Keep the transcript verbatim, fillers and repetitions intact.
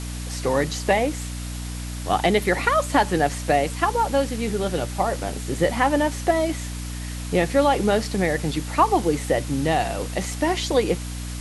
storage space? Well, and if your house has enough space, how about those of you who live in apartments? Does it have enough space? You know, if you're like most Americans, you probably said no, especially if